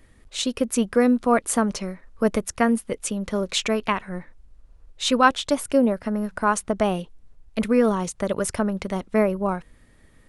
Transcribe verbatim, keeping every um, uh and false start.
She could see grim Fort Sumter, with its guns that seemed to look straight at her. She watched a schooner coming across the bay, and realized that it was coming to that very wharf.